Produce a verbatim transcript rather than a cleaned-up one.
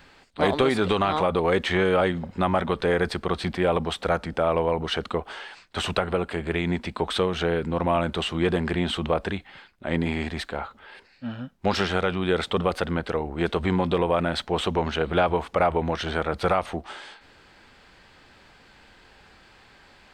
No, aj to musí, ide do nákladov, no. Čiže aj na margo tej reciprocity, alebo straty tálov, alebo všetko. To sú tak veľké greeny, ty kokso, že normálne to sú jeden green, sú dva tri na iných ihriskách. Uh-huh. Môžeš hrať úder stodvadsať metrov. Je to vymodelované spôsobom, že vľavo, vpravo môžeš hrať z rafu.